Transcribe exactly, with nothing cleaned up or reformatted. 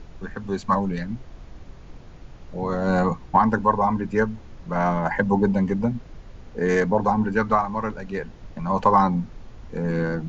بيحبوا يسمعوا له يعني. و... وعندك برضه عمرو دياب بحبه جدا جدا. إيه برضه عمرو دياب ده على مر الأجيال، يعني هو طبعا إيه